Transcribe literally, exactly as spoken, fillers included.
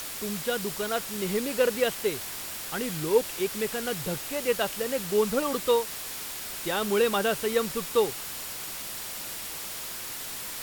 तुमच्या दुकानात नेहमी गर्दी असते आणि लोक एकमेकांना धक्के देत असल्याने गोंधळ उडतो, त्यामुळे माझा संयम सुटतो.